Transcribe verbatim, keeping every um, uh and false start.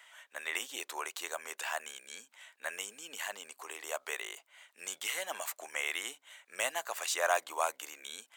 na nĩrĩigĩtwo rĩkĩgamĩte hanini na nĩ inini hanini kũrĩ rĩa mbere. Ningĩ hena mabuku merĩ mena kaba cia rangi wa ngirini